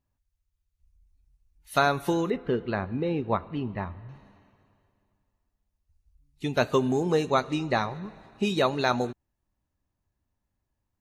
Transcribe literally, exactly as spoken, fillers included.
Phàm phu đích thực là mê hoặc điên đảo. Chúng ta không muốn mê hoặc điên đảo, hy vọng là một